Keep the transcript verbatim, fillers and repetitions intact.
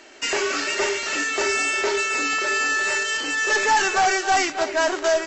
بکر بر زی بکر بر